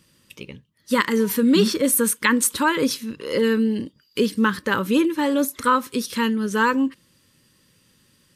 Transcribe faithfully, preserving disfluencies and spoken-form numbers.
beschäftigen. Ja, also für mich mhm. ist das ganz toll. Ich, ähm, ich mache da auf jeden Fall Lust drauf. Ich kann nur sagen,